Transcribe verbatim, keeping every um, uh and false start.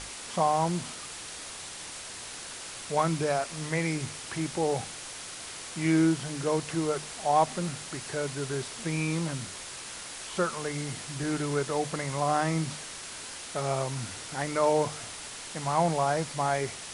Psalms, one that many people use and go to it often because of this theme, and certainly due to its opening lines. Um, I know in my own life, my